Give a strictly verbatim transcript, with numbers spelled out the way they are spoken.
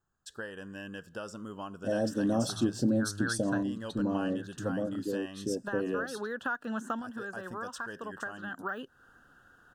It's great. And then if it doesn't move on to the Add next the thing, it's just you're being open-minded to, to trying new things. That's right. We were talking with someone who is a rural hospital president, right?